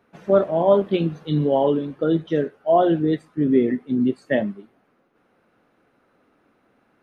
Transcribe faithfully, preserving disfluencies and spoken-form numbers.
For all things involving culture always prevailed in this family.